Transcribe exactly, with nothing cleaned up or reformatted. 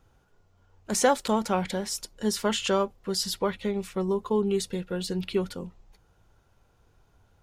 A self-taught artist, his first job was as working for local newspapers in Kyoto.